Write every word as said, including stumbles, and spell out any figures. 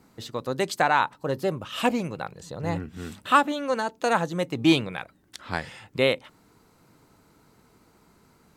仕事できたらこれ全部ハビングなんですよね、うんうん、ハビングなったら初めてビーイングになる、はい、で